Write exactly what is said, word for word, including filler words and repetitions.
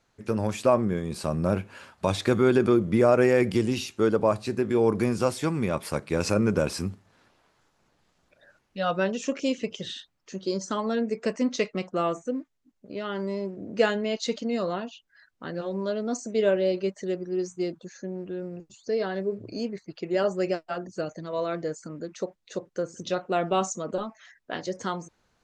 hoşlanmıyor insanlar. Başka böyle bir, bir araya geliş, böyle bahçede bir organizasyon mu yapsak ya? Sen ne dersin? Ya bence çok iyi fikir. Çünkü insanların dikkatini çekmek lazım. Yani gelmeye çekiniyorlar. Hani onları nasıl bir araya getirebiliriz diye düşündüğümüzde yani bu iyi bir fikir. Yaz da geldi zaten havalar da ısındı. Çok çok da sıcaklar basmadan bence tam